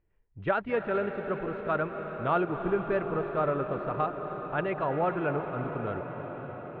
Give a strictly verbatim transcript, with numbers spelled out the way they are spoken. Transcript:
జాతీయ చలనచిత్ర పురస్కారం, నాలుగు ఫిల్మ్ఫేర్ పురస్కారాలతో సహా అనేక అవార్డులను అందుకున్నారు.